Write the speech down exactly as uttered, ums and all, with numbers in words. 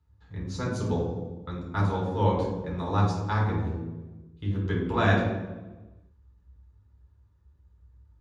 Insensible, and, as all thought, in the last agony, he had been bled.